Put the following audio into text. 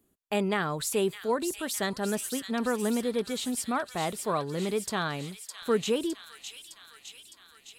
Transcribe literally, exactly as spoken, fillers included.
And now, save forty percent on the Sleep Number limited edition smart bed for a limited time. For J D